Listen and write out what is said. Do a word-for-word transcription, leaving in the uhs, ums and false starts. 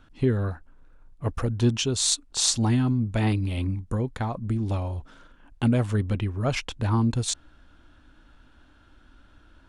Here, a prodigious slam-banging broke out below, and everybody rushed down to